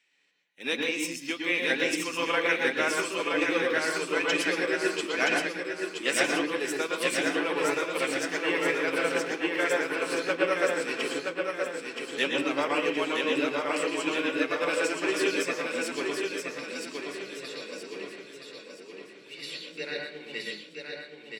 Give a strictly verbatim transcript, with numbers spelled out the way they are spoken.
en el que insistió que en Jalisco no habrá carretazos, no habrá carretazos, no habrá carretazos, y aseguró que el Estado se ha colaborado para la Fiscalía General de la República de Navarro, de Navarro, de Navarro, de Navarro, las expresiones de Francisco López.